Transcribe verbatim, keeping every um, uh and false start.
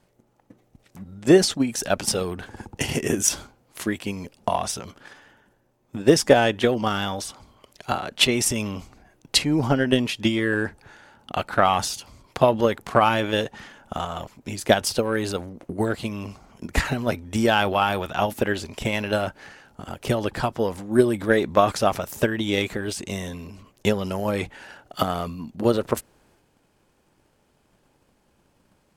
This week's episode is freaking awesome. This guy, Joe Miles, uh, chasing two hundred inch deer across public, private. Uh, he's got stories of working kind of like D I Y with outfitters in Canada. Uh, killed a couple of really great bucks off of thirty acres in Illinois. Um, was a prof-